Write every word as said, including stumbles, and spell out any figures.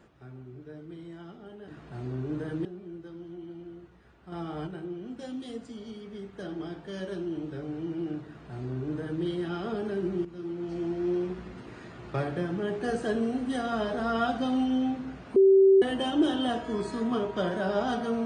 అందమే ఆనందమిందం ఆనందమే జీవితమకరందం అందమే ఆనందం పడమట సంధ్యారాగం కుడమల కుసుమ పరాగం